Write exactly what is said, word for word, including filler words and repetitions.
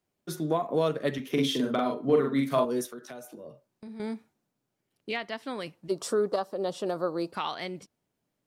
there's a lot, a lot of education about what a recall is for Tesla. Mm-hmm. Yeah, definitely. The true definition of a recall. And